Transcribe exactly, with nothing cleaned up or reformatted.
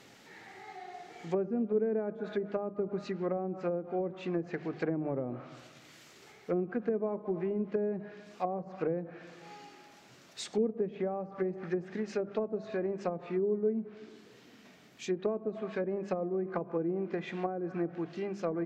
Văzând durerea acestui tată, cu siguranță că oricine se cutremură. În câteva cuvinte aspre, scurte și aspre, este descrisă toată suferința fiului și toată suferința lui ca părinte și mai ales neputința lui